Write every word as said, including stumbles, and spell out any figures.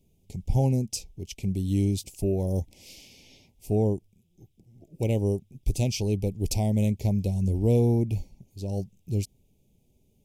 component, which can be used for for whatever potentially, but retirement income down the road. There's all there's